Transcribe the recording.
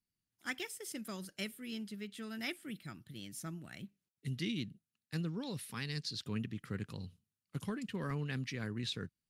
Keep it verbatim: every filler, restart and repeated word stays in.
I guess this involves every individual and every company in some way. Indeed. And the role of finance is going to be critical. According to our own M G I research,